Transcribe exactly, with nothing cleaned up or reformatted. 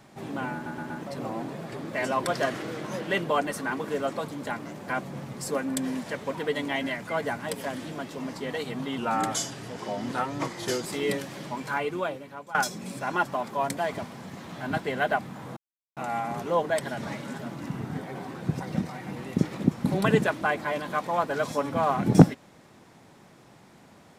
มาฉลองแต่เราก็จะเล่นบอลในสนามก็คือเราต้องจริงจังครับส่วนจะผลจะเป็นยังไงเนี่ยก็อยากให้แฟนที่มาชมมาเชียร์ได้เห็นลีลาของทั้งเชลซีของไทยด้วยนะครับว่าสามารถต่อกรได้กับนักเตะระดับโลกได้ขนาดไหนคงไม่ได้จับตายใครนะครับเพราะว่าแต่ละคนก็